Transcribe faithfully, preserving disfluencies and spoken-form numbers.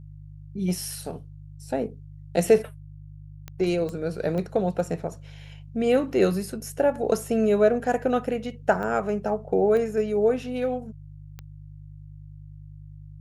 Isso. Isso aí. Aí você, Deus, meus- é muito comum os pacientes falarem assim, meu Deus, isso destravou. Assim, eu era um cara que eu não acreditava em tal coisa e hoje eu